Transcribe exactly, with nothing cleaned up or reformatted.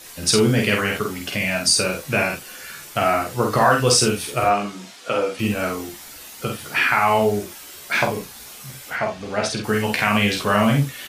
And so we make every effort we can so that uh, regardless of, um, of, you know, of how, how, how the rest of Greenville County is growing,